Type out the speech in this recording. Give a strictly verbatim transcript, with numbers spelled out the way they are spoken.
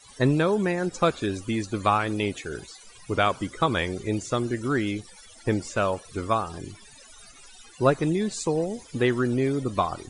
And no man touches these divine natures without becoming, in some degree, himself divine. Like a new soul, they renew the body.